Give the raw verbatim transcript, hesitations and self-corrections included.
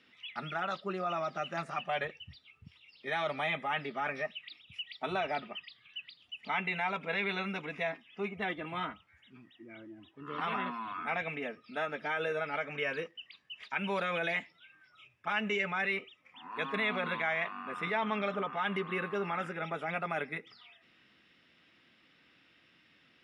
அன்றாட கூலி வேலை பார்த்தா தான் சாப்பாடு. இதான் ஒரு மையம் பாண்டி பாருங்க, நல்லா காட்டுப்பா. பாண்டினால பிறவிலிருந்து இப்படித்தான் தூக்கி தான் வைக்கணுமா? ஆமாம், நடக்க முடியாது. இந்த அந்த கால் இதெல்லாம் நடக்க முடியாது. அன்பு உறவுகளே, பாண்டியை மாதிரி எத்தனையோ பேர் இருக்காங்க. இந்த செய்யாமங்கலத்தில் பாண்டி இப்படி இருக்குது, மனசுக்கு ரொம்ப சங்கடமாக இருக்குது.